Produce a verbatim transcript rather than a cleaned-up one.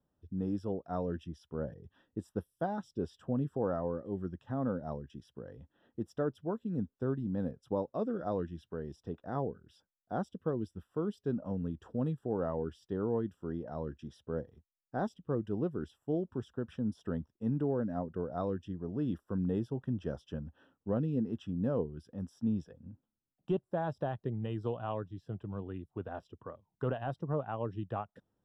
nasal allergy spray. It's the fastest twenty-four hour over-the-counter allergy spray. It starts working in thirty minutes, while other allergy sprays take hours. Astepro is the first and only twenty-four hour steroid-free allergy spray. Astepro delivers full prescription-strength indoor and outdoor allergy relief from nasal congestion, runny and itchy nose, and sneezing. Get fast-acting nasal allergy symptom relief with Astepro. Go to astepro allergy dot com.